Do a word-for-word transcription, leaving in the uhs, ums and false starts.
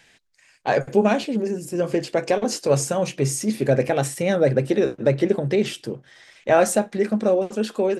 Ah, Por mais que as músicas sejam feitas para aquela situação específica, daquela cena, da- daquele, daquele contexto, elas se aplicam para outras coisas